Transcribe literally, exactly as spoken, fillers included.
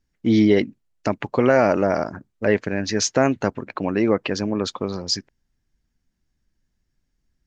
Y eh, tampoco la, la, la diferencia es tanta, porque como le digo, aquí hacemos las cosas así.